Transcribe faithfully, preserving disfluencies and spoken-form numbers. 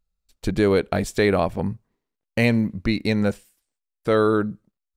to do it. I stayed off them. And be in the third